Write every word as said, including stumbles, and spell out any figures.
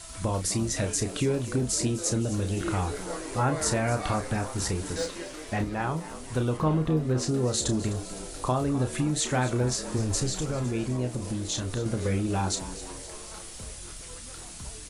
Bobsies had secured good seats in the middle car. Aunt Sarah thought that the safest. And now, the locomotive whistle was tooting, calling the few stragglers who insisted on waiting at the beach until the very last one.